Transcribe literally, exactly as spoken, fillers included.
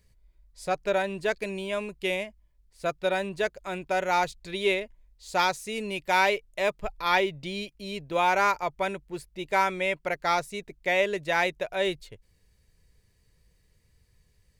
शतरञ्जक नियमकेँ शतरञ्जक अन्तर्राष्ट्रीय शासी निकाय एफ.आइ.डी.इ. द्वारा अपन पुस्तिकामे प्रकाशित कयल जाइत अछि।